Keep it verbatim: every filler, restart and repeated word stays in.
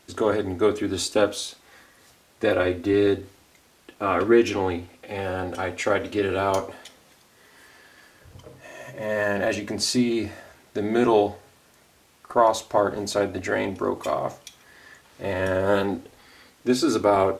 is go ahead and go through the steps that I did uh, originally, and I tried to get it out. And as you can see, the middle cross part inside the drain broke off, and this is about